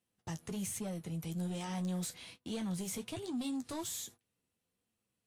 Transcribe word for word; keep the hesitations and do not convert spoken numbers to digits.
Patricia, de treinta y nueve años. Ella nos dice, ¿qué alimentos